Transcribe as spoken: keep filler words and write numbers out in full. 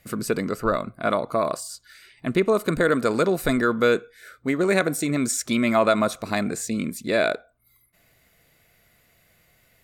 from sitting the throne at all costs. And people have compared him to Littlefinger, but we really haven't seen him scheming all that much behind the scenes yet.